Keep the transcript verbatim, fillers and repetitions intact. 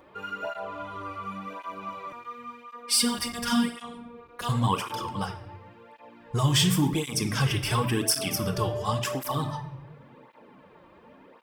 夏天的太阳刚冒出头来，老师傅便已经开始挑着自己做的豆花出发了。